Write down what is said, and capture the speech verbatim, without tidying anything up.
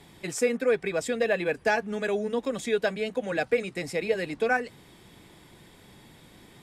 El Centro de Privación de la Libertad número uno, conocido también como la Penitenciaría del Litoral,